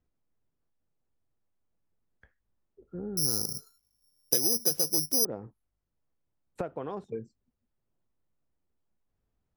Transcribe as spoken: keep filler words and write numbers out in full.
Ah, ¿te gusta esa cultura? O sea, ¿conoces?